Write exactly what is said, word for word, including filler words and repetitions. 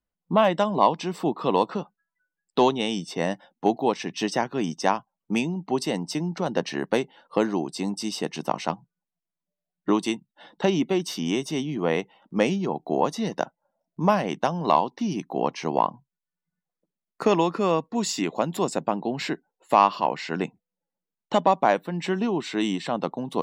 麦当劳之父克罗克，多年以前不过是芝加哥一家名不见经传的纸杯和乳精机械制造商。如今他已被企业界誉为没有国界的麦当劳帝国之王。克罗克不喜欢坐在办公室发号施令，他把百分之六十以上的工作